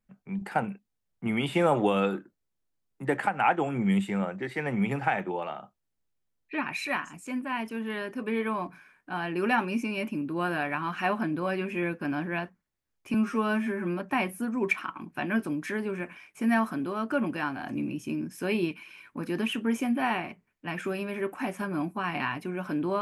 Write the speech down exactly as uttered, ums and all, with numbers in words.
你看女明星啊，我你得看哪种女明星啊？这现在女明星太多了。是啊，是啊，现在就是特别是这种呃流量明星也挺多的，然后还有很多就是可能是听说是什么带资入场，反正总之就是现在有很多各种各样的女明星，所以我觉得是不是现在来说，因为是快餐文化呀，就是很多。